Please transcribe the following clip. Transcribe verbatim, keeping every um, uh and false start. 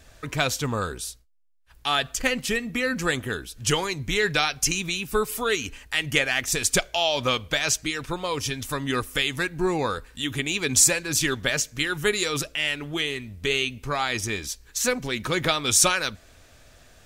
customers. Attention beer drinkers, join beer dot t v for free and get access to all the best beer promotions from your favorite brewer. You can even send us your best beer videos and win big prizes. Simply click on the sign up